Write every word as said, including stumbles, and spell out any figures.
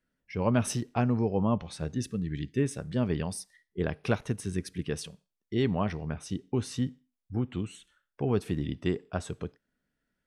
Je remercie à nouveau Romain pour sa disponibilité, sa bienveillance et la clarté de ses explications. Et moi, je vous remercie aussi, vous tous, pour votre fidélité à ce podcast.